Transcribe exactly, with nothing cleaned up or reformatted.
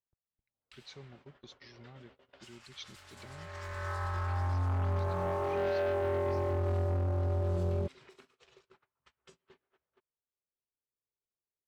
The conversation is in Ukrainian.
При цьому випуск журналів періодичних видань